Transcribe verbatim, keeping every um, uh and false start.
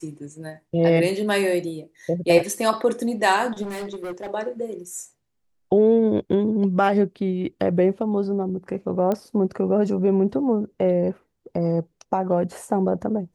conhecidos, né? A É grande maioria. E aí verdade. você tem a oportunidade, né, de ver o trabalho deles. Um, um bairro que é bem famoso na música que eu gosto muito, que eu gosto de ouvir muito mu- é, é pagode e samba também.